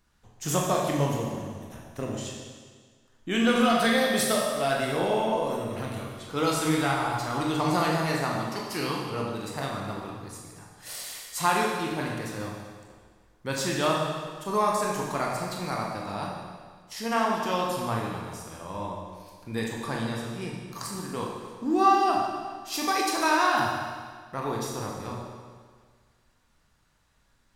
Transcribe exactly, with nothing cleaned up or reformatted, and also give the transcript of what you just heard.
주석과 김범수입니다. 들어보시죠. 윤정수 남창의 미스터 라디오 여러분 함께하고 있죠. 그렇습니다. 자, 우리도 정상을 향해서 한번 쭉쭉 여러분들의 사연 만나보도록 하겠습니다. 사육이팔 님께서요. 며칠 전 초등학생 조카랑 산책 나갔다가 슈나우저 두 마리를 만났어요. 근데 조카 이 녀석이 큰 소리로 우와 슈바이차다 라고 외치더라고요.